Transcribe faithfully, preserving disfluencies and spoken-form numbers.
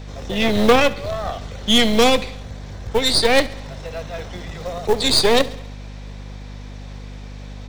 You mug! You mug! What'd you say? I said I know who you are. What'd you say?